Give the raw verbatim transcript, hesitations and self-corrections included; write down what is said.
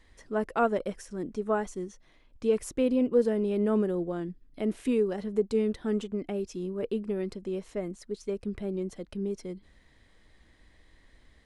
Like other excellent devices, the expedient was only a nominal one, and few out of the doomed hundred and eighty were ignorant of the offence which their companions had committed.